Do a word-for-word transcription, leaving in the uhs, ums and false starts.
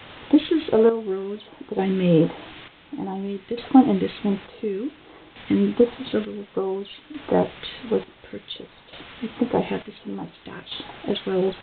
This is a little rose that I made, and I made this one and this one too. And this is a little rose that was purchased. I think I have this in my stash as well as